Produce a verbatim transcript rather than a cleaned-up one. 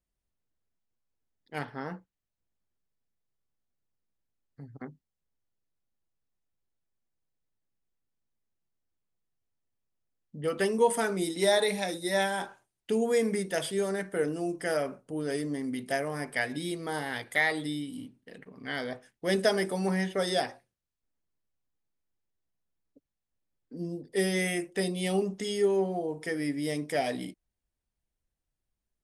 Ajá, ajá. Yo tengo familiares allá, tuve invitaciones, pero nunca pude ir. Me invitaron a Calima, a Cali, pero nada. Cuéntame cómo es eso allá. Mm, eh, tenía un tío que vivía en Cali.